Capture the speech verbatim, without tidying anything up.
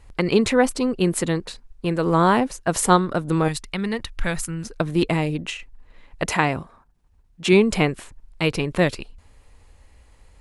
an interesting incident in the lives of some of the most eminent persons of the age. A tale. June tenth, eighteen thirty.